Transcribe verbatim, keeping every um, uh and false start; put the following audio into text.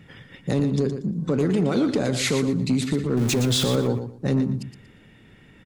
And uh, but everything I looked at showed that these people are genocidal. And